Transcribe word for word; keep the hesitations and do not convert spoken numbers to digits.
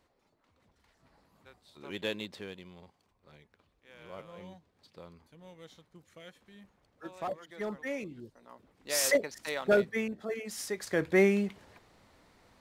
That's we don't need to anymore. Like, yeah, no. It's done. Timo, where should group five be? Group five should be on B. Yeah, yeah, you can stay on B. Go B, please. Six, go B.